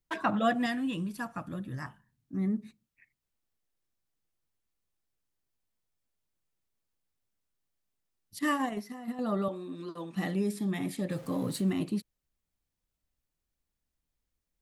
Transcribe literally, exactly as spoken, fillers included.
ชอบขับรถนะน้องหญิงที่ชอบขับรถอยู่ละงั้นใช่ใช่ถ้าเราลงลงปารีสใช่ไหมเชอร์โดโกใช่ไหมที่